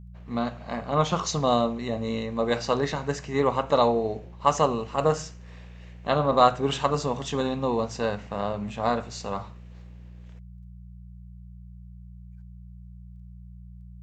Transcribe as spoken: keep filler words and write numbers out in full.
ما انا شخص ما يعني ما بيحصليش احداث كتير، وحتى لو حصل حدث انا ما بعتبروش حدث وما باخدش بالي منه وبنساه، فمش عارف الصراحة.